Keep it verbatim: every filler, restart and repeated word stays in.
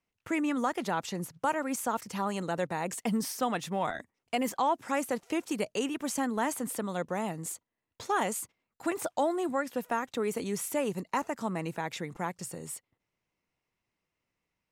premium luggage options, buttery soft Italian leather bags, and so much more. And is all priced at fifty to eighty percent less than similar brands. Plus, Quince only works with factories that use safe and ethical manufacturing practices.